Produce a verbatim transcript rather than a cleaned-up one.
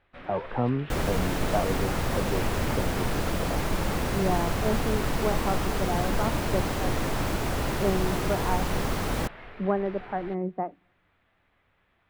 outcomes, and that was a, a big thing. Yeah, I think what helped us get out of off was in for us, one of the partners that